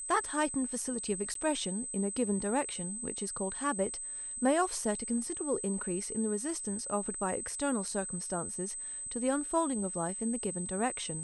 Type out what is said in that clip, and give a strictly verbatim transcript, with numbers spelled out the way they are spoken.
That heightened facility of expression in a given direction, which is called habit, may offset a considerable increase in the resistance offered by external circumstances to the unfolding of life in the given direction.